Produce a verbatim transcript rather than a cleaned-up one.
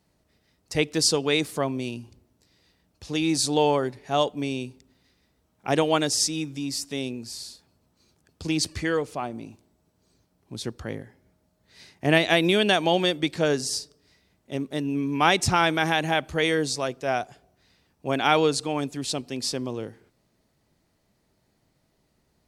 Take this away from me. Please, Lord, help me. I don't want to see these things. Please purify me, was her prayer. And I, I knew in that moment because in, in my time I had had prayers like that when I was going through something similar.